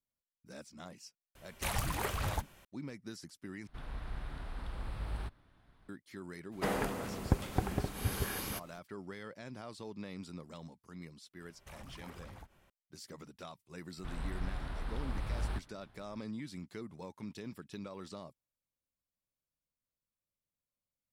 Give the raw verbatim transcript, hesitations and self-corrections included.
That's nice. At Cassie dot com, we make this experience curator with sought after rare and household names in the realm of premium spirits and champagne. Discover the top flavors of the year now by going to Caspers dot com and using code welcome ten for ten dollars off.